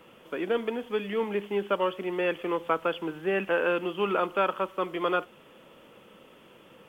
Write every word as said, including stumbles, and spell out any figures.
فإذا بالنسبة لليوم الاثنين سبعة وعشرين مايو ألفين وتسعة عشر مازال نزول الأمطار خاصة بمناطق